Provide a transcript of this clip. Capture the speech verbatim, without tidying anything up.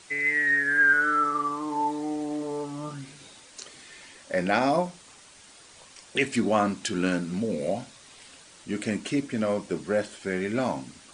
And now, if you want to learn more, you can keep, you know, the breath very long.